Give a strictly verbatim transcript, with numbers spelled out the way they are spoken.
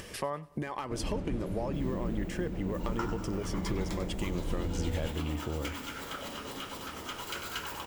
fun. Now, I was hoping that while you were on your trip, you were unable to listen to as much Game of Thrones as you had been before.